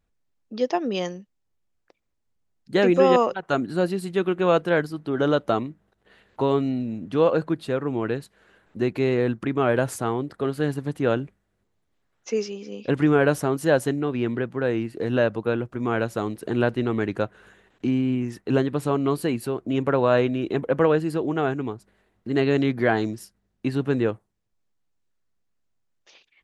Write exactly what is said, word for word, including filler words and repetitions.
Yo también. Ya vino ya Tipo, la TAM. O sea, sí, sí, yo creo que va a traer su tour a la TAM con... Yo escuché rumores de que el Primavera Sound, ¿conoces ese festival? sí, sí, sí. El Primavera Sound se hace en noviembre por ahí, es la época de los Primavera Sounds en Latinoamérica. Y el año pasado no se hizo, ni en Paraguay, ni... En, en Paraguay se hizo una vez nomás. Tenía que venir Grimes y suspendió.